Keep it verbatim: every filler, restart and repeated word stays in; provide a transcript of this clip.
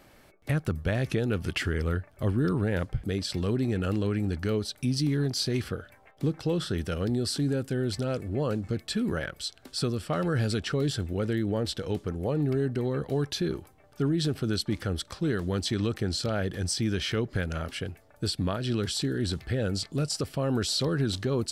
At the back end of the trailer, a rear ramp makes loading and unloading the goats easier and safer. Look closely though and you'll see that there is not one but two ramps, so the farmer has a choice of whether he wants to open one rear door or two. The reason for this becomes clear once you look inside and see the show pen option. This modular series of pens lets the farmer sort his goats